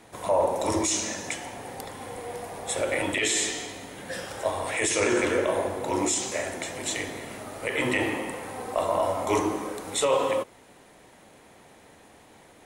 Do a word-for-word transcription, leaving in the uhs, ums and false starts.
of Guru's land. So in this, uh, historically uh, Guru's land, you see, the Indian uh, Guru. So